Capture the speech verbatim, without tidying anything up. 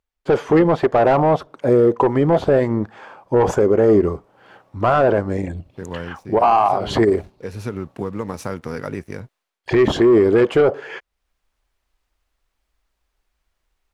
Entonces fuimos y paramos, eh, comimos en Ocebreiro. Madre mía. Qué guay, sí. Ese es Wow, el, sí. ese es el pueblo más alto de Galicia. Sí, sí. De hecho,